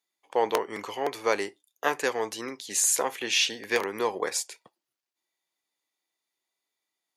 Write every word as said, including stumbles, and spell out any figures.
pendant une grande vallée interandine qui s'infléchit vers le nord-ouest.